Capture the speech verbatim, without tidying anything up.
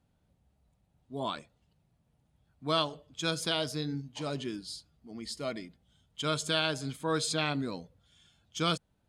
Why? Well, just as in Judges when we studied, just as in First Samuel, just